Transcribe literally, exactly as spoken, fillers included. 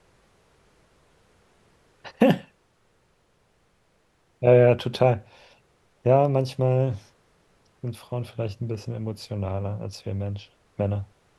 Ja, ja, total. Ja, manchmal sind Frauen vielleicht ein bisschen emotionaler als wir Mensch, Männer.